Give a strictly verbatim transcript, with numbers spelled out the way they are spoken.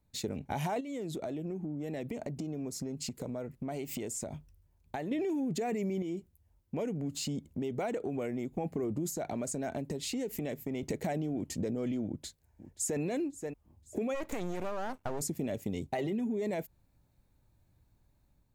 ashirin. A halin yanzu Ali Nuhu yana bin addinin Musulunci kamar mahaifiyarsa. Ali Nuhu jarumi ne, marubuci, mai ba da umarni kuma producer a masana'antar shirya fina-finai ta Kannywood da Nollywood. Sannan kuma yakan yi rawa a wasu fina-finai. Ali Nuhu yana